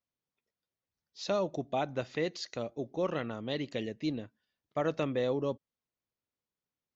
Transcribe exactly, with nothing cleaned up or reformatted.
S'ha ocupat de fets que ocorren a Amèrica Llatina, però també a Europa.